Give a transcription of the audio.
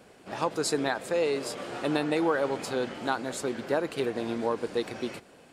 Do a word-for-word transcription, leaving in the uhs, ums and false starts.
helped us in that phase, and then they were able to not necessarily be dedicated anymore, but they could be